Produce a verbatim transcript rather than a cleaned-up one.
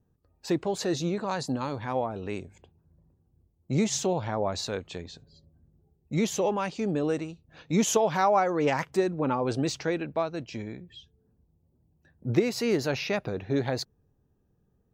See, Paul says, you guys know how I lived. You saw how I served Jesus. You saw my humility. You saw how I reacted when I was mistreated by the Jews. This is a shepherd who has